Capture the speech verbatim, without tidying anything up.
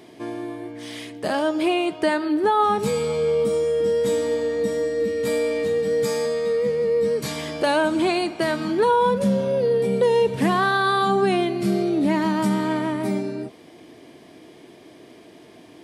เติมให้เต็มล้นเติมให้เต็มล้นด้วยพระวิญญาณ